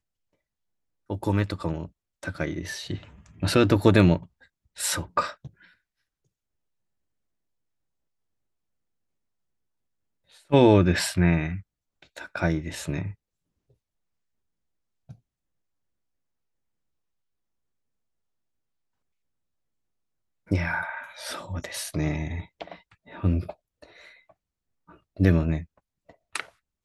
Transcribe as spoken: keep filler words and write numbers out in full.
お米とかも高いですし、まあ、そういうとこでも、そうか。そうですね。高いですね。いやー、そうですね。ほんでもね、